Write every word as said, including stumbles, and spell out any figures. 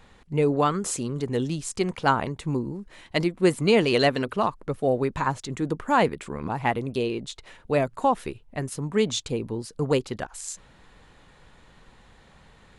No one seemed in the least inclined to move, and it was nearly eleven o'clock before we passed into the private room I had engaged, where coffee and some bridge tables awaited us.